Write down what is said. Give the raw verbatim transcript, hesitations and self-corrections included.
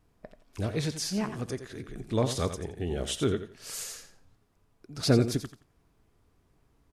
Nou is het, ja. wat ik, ik, ik las dat in, in jouw stuk. Er zijn natuurlijk